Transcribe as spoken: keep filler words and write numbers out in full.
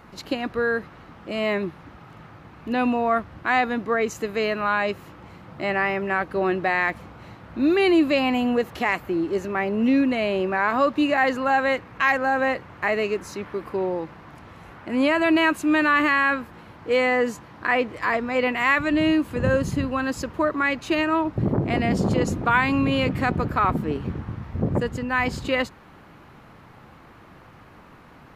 camper, and no more. I have embraced the van life, and I am not going back. Minivanning with Kathy is my new name. I hope you guys love it. I love it. I think it's super cool. And the other announcement I have is I, I made an avenue for those who want to support my channel, and it's just buying me a cup of coffee. Such a nice gesture.